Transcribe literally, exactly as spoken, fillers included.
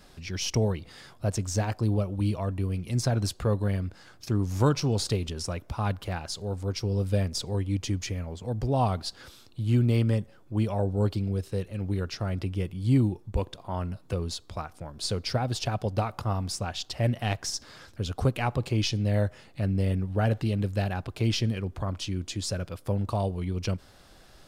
your story. That's exactly what we are doing inside of this program through virtual stages like podcasts or virtual events or YouTube channels or blogs. You name it, we are working with it, and we are trying to get you booked on those platforms. So travis chappell dot com slash ten X. There's a quick application there, and then right at the end of that application, it'll prompt you to set up a phone call where you'll jump